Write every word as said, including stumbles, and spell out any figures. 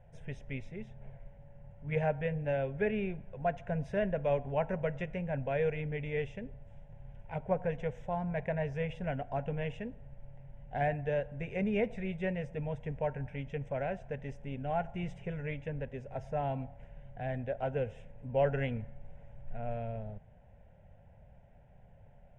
fish species. We have been uh, very much concerned about water budgeting and bioremediation, aquaculture farm mechanization and automation. And uh, the N E H region is the most important region for us. That is the northeast hill region, that is Assam and others bordering uh,